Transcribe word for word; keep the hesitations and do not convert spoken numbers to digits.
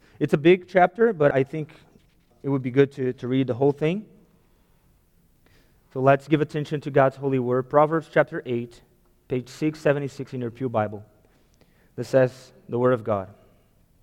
It's a big chapter, but I think it would be good to, to read the whole thing. So let's give attention to God's holy word. Proverbs chapter eight, page six seventy-six in your pew Bible. This says the word of God.